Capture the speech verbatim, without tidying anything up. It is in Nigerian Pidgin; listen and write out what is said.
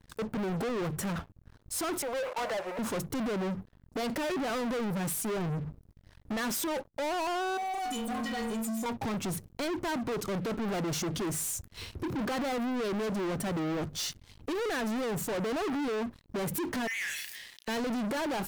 opening go water something wey other dey do for stadium dem carry their own go overseas. Na so all the one hundred eighty-four countries enter boat on top river dey showcase. People gather everywhere near the water dey watch. Even as rain fall, dem no gree o, dem still carry. Na Lady Gaga